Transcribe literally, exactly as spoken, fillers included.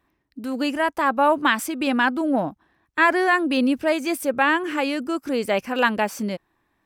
दुगैग्रा टाबआव मासे बेमा दङ आरो आं बेनिफ्राय जेसेबां हायो गोख्रै जायखारलांगासिनो।